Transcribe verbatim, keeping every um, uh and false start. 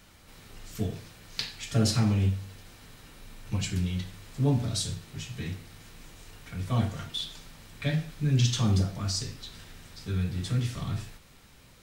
four. Which tell us how many, how much we need for one person, which would be twenty-five grams. Okay, and then just times that by six. So we're going to do twenty-five